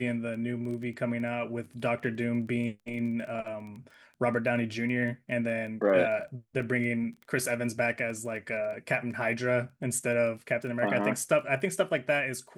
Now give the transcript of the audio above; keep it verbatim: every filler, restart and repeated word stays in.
in the new movie coming out with Doctor Doom being um, Robert Downey Junior And then right. uh, they're bringing Chris Evans back as like uh, Captain Hydra instead of Captain America. Uh-huh. I think stuff. I think stuff like that is